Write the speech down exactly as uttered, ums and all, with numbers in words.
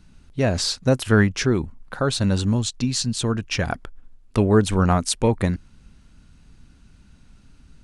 Yes, that's very true. Carson is a most decent sort of chap. The words were not spoken,